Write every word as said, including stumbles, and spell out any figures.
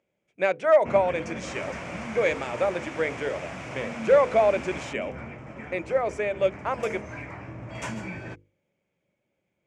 Now, Gerald called into the show. Go ahead, Miles. I'll let you bring Gerald up. Man, Gerald called into the show, and Gerald said, look, I'm looking